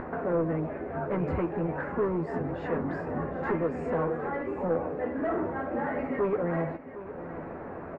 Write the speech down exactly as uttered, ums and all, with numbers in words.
clothing and taking cruising ships to the South Pole. We are